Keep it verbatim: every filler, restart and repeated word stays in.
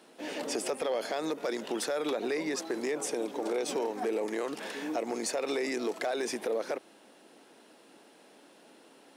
Se está trabajando para impulsar las leyes pendientes en el Congreso de la Unión, armonizar leyes locales y trabajar